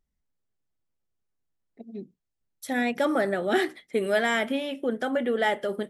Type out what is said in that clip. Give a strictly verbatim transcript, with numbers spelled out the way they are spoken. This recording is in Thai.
อืมใช่ก็เหมือนแบบว่าถึงเวลาที่คุณต้องไปดูแลตัวคุณ